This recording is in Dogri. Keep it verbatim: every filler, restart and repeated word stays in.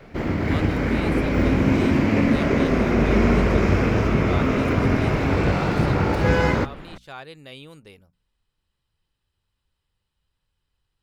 इशारे नेईं होंदे न।